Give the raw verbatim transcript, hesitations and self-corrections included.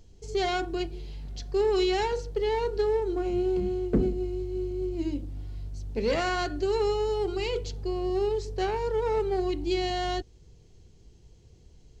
Сябочку я спряду ми, спряду мичку старому дід.